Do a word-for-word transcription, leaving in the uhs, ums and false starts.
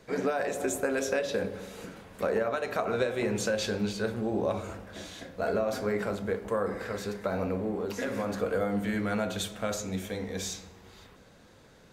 It was like, it's the Stella session. But yeah, I've had a couple of Evian sessions, just water. Like last week I was a bit broke, I was just bang on the waters. Everyone's got their own view, man. I just personally think it's